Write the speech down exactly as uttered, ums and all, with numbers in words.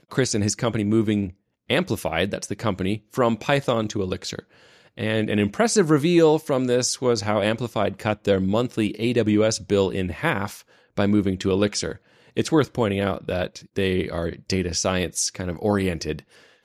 Chris and his company moving Amplified, that's the company, from Python to Elixir. And an impressive reveal from this was how Amplified cut their monthly A W S bill in half by moving to Elixir. It's worth pointing out that they are data science kind of oriented.